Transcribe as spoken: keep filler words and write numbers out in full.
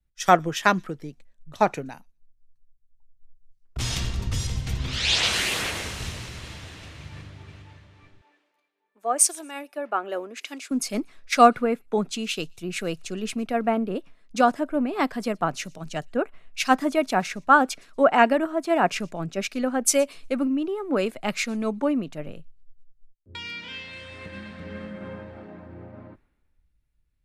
সর্বসাম্প্রতিক ঘটনা। Voice of আমেরিকার বাংলা অনুষ্ঠান শুনছেন শর্টওয়েভ পঁচিশ, একত্রিশ ও একচল্লিশ মিটার ব্যান্ডে যথাক্রমে এক হাজার পাঁচশো পঁচাত্তর, সাত হাজার চারশো পাঁচ ও এগারো হাজার আটশো পঞ্চাশ কিলোহার্টজে এবং মিডিয়াম ওয়েভ একশো নব্বই মিটারে।